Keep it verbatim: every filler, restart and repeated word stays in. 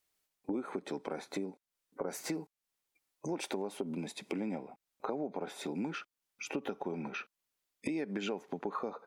Выхватил, простил. Простил? Вот что в особенности полиняло. Кого простил? Мышь? Что такое мышь? И я бежал в попыхах